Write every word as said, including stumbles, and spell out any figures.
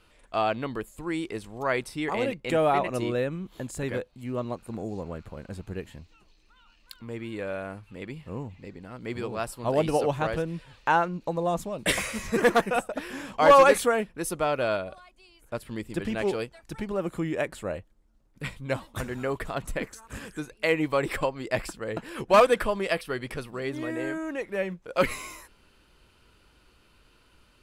Uh, number three is right here. I'm going to go Infinity. out on a limb and say okay. that you unlock them all on Waypoint as a prediction. Maybe, uh, maybe, oh, maybe not. Maybe Ooh. the last one. I wonder what will happen and on the last one. All right, Whoa, so X-Ray. This, this about uh, that's Promethean Vision people, actually. Do people ever call you X-Ray? No, under no context does anybody call me X-Ray. Why would they call me X-Ray? Because Ray is my name. New nickname.